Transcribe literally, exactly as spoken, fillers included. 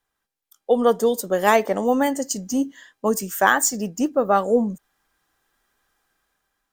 om dat doel te bereiken. En op het moment dat je die motivatie, die diepe waarom